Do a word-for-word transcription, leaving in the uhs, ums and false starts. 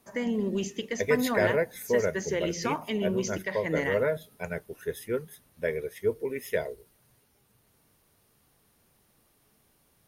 En lingüística espanyola, s'especialitzó en lingüística general. En unes poques hores en acusacions d'agressió policial.